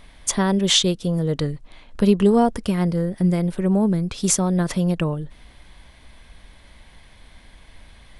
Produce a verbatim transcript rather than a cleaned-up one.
His hand was shaking a little, but he blew out the candle, and then for a moment he saw nothing at all.